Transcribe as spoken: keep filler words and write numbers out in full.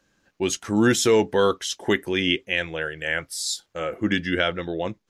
was Caruso, Burks, Quickley, and Larry Nance. Uh, who did you have number one?